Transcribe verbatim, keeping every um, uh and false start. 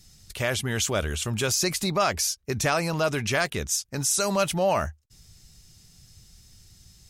Cashmere sweaters from just sixty bucks, Italian leather jackets, and so much more.